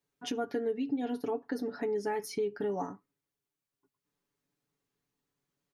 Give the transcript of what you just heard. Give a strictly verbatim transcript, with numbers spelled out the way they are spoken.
впроваджувати новітні розробки з механізації крила.